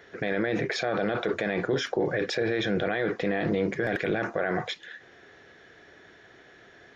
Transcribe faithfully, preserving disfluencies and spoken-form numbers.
Et meile meeldiks saada natukenegi usku, et see seisund on ajutine ning ühel hetkel läheb paremaks.